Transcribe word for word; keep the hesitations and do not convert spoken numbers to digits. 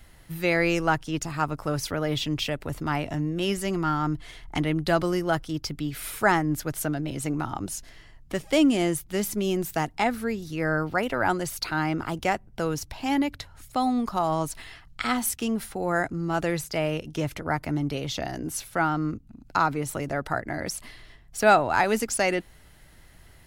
very lucky to have a close relationship with my amazing mom, and I'm doubly lucky to be friends with some amazing moms. The thing is, this means that every year, right around this time, I get those panicked phone calls asking for Mother's Day gift recommendations from, obviously, their partners. So I was excited